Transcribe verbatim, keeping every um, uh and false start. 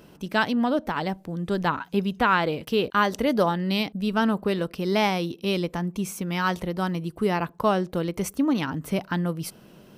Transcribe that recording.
in modo tale appunto da evitare che altre donne vivano quello che lei e le tantissime altre donne di cui ha raccolto le testimonianze hanno vissuto.